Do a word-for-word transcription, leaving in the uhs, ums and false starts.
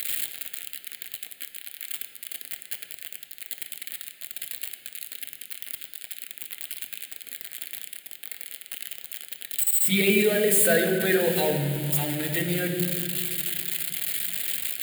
Sí he ido al estadio, pero aún, aún no he tenido el,